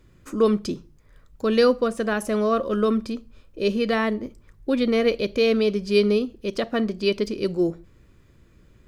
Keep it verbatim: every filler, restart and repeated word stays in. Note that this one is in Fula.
lomti ko Léopold Sédar Senghor o lomti e hitaande ujunere e temedde jeenayi e capanɗe jeetati e goho